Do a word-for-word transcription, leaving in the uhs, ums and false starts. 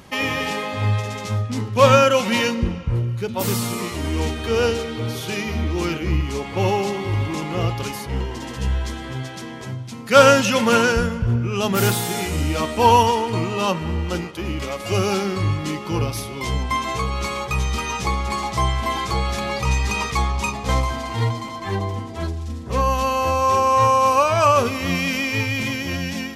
Pero bien que padeció, que sigo herido por una traición, que yo me la merecía por la mentira de mi corazón.